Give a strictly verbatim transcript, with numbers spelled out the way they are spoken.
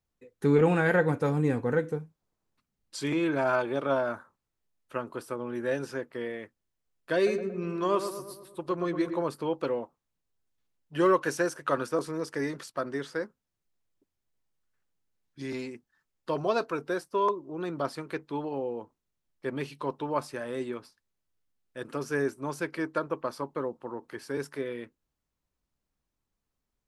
tuvieron una guerra con Estados Unidos, ¿correcto? Sí, la guerra franco-estadounidense que, que ahí no s- supe muy bien cómo estuvo, pero yo lo que sé es que cuando Estados Unidos quería expandirse y tomó de pretexto una invasión que tuvo, que México tuvo hacia ellos. Entonces, no sé qué tanto pasó, pero por lo que sé es que